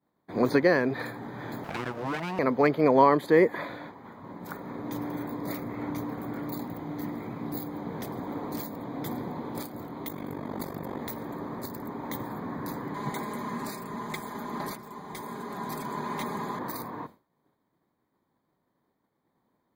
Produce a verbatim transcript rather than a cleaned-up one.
Once again, in a blinking alarm state.